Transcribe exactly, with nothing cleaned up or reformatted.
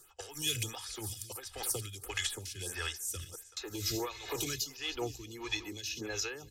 Romuald de Marceau, responsable de production chez Laseris. C'est des joueurs donc automatisés donc au niveau des, des machines laser.